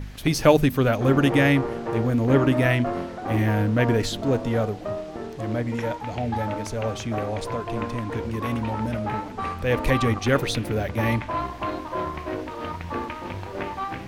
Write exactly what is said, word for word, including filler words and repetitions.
if he's healthy for that Liberty game, they win the Liberty game, and maybe they split the other one. And maybe the, the home game against L S U, they lost thirteen ten, couldn't get any momentum going. They have K J Jefferson for that game.